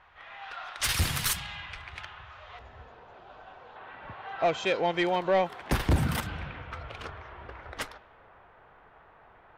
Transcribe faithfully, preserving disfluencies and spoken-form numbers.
Oh shit, one v one, bro.